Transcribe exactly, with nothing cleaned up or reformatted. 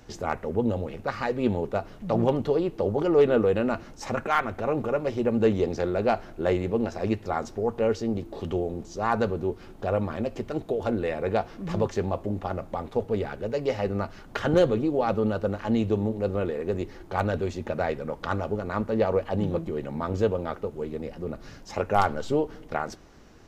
start over ngamu hekta haibi mauta tawham thoi tawbaga loina loina na sarkar na karam karam hiram da yengsallaga lairiba ngasagi transporter sing gi khudong chada badu karam haina kitang ko hal leraga thabak se mapung phana pangthok pa yaga da ge haiduna khana bagi wadu na tan ani do muk na na leraga di kana do si kadai da no kana buga nam ta yaroi ani makki oina mangja ba ngak to oigani aduna sarkar na su trans